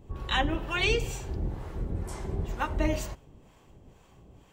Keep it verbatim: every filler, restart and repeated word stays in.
Allô, police? Je m'appelle...